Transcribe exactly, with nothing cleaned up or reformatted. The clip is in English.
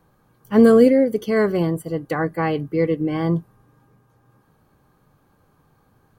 "And the leader of the caravan," said a dark-eyed, bearded man.